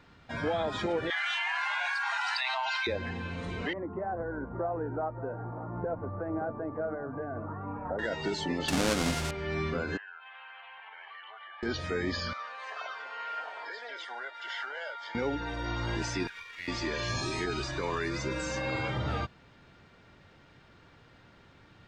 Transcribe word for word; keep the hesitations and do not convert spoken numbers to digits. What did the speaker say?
Wild short hair. Being a cat herder is probably about the toughest thing I think I've ever done. I got this one this morning, right here. His face. It's just ripped to shreds. Nope. You see the movies, you, you hear the stories. It's